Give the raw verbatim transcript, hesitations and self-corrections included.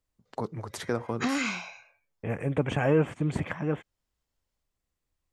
كنت ما كنتش كده خالص. يعني انت مش عارف تمسك حاجة في